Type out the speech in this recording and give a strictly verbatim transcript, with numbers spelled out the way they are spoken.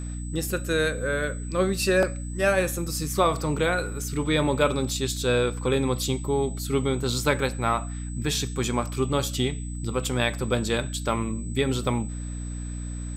Niestety, no widzicie, ja jestem dosyć słaby w tą grę, spróbuję ogarnąć jeszcze w kolejnym odcinku, spróbuję też zagrać na wyższych poziomach trudności, zobaczymy jak to będzie, czy tam, wiem, że tam